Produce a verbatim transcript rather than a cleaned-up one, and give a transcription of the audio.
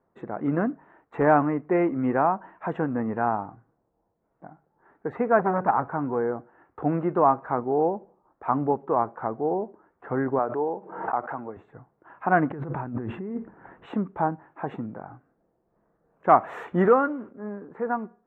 이는 재앙의 때임이라 하셨느니라. 세 가지가 다 악한 거예요. 동기도 악하고 방법도 악하고 결과도 악한 것이죠. 하나님께서 반드시 심판하신다. 자, 이런 세상